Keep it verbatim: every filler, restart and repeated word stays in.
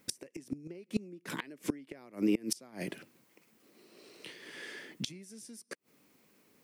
that is making me kind of freak out on the inside. Jesus is